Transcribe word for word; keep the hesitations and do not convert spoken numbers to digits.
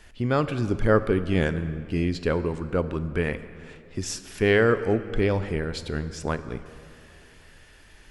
He mounted to the parapet again and gazed out over Dublin Bay, his fair oak-pale hair stirring slightly.